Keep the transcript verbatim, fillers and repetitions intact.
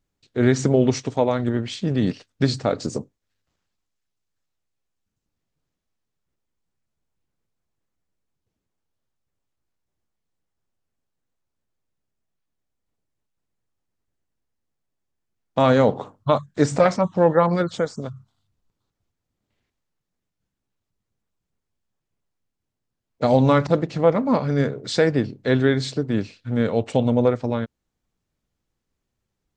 resim oluştu falan gibi bir şey değil. Dijital çizim. Ha yok. Ha, istersen programlar içerisinde. Ya onlar tabii ki var ama hani şey değil, elverişli değil. Hani o tonlamaları falan